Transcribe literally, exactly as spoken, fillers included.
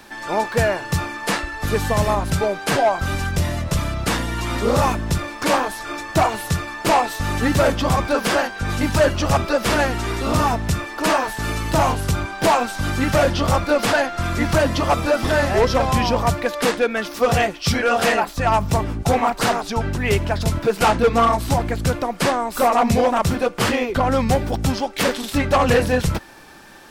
Ok, c'est ça là, c'est mon pote. Rap, classe, tasse, passe. Ils veulent du rap de vrai, ils veulent du rap de vrai. Rap, classe, tasse, passe. Ils veulent du rap de vrai, ils veulent du rap de vrai. Aujourd'hui je rappe, qu'est-ce que demain je ferai? Je suis le ré, là c'est avant qu'on m'attrape. J'ai oublié que la chance pèse la demain. Enfant, qu'est-ce que t'en penses? Quand l'amour n'a plus de prix, quand le monde pour toujours crée tout dans les esprits.